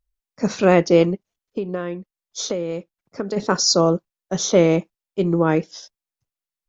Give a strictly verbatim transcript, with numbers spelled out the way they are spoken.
cyffredin, hunain, lle, cymdeithasol, y lle, unwaith.